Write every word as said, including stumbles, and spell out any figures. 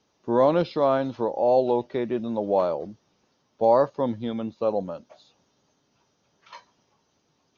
Purana shrines were all located in the wild, far from human settlements.